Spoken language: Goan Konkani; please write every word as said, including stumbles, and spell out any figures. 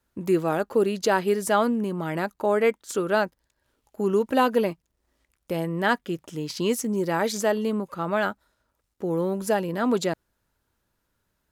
दिवाळखोरी जाहीर जावन निमाण्या कॉडेट स्टोरांत कुलूप लागलें तेन्ना कितलींशींच निराश जाल्लीं मुखामळां पळोवंक जालीं ना म्हज्यान.